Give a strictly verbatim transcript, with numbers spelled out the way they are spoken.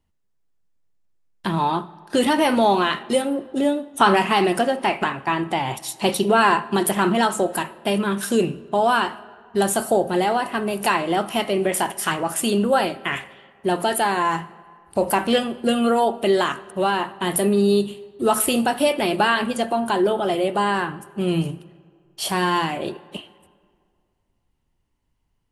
อ๋อคือถ้าแพรมองอะเรื่องเรื่องความท้าทายมันก็จะแตกต่างกันแต่แพรคิดว่ามันจะทำให้เราโฟกัสได้มากขึ้นเพราะว่าเราสโคปมาแล้วว่าทำในไก่แล้วแพรเป็นบริษัทขายวัคซีนด้วยอ่ะเราก็จะโฟกัสเรื่องเรื่องโรคเป็นหลักว่าอาจจะมีวัคซีนประเภทไหนบ้างที่จะป้องกันโรคอะไรได้บ้างอืมใช่